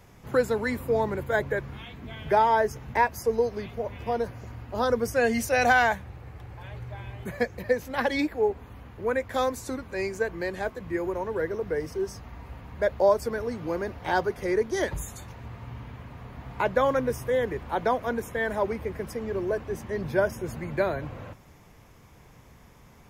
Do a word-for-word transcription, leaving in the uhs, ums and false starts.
prison reform and the fact that guys absolutely one hundred percent, he said hi. It's not equal when it comes to the things that men have to deal with on a regular basis that ultimately women advocate against. I don't understand it. I don't understand how we can continue to let this injustice be done